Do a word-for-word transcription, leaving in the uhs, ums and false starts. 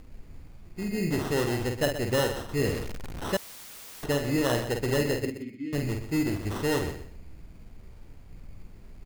Eating disorders affect adults too. Some don't realize that the way that they eat is due to disorders.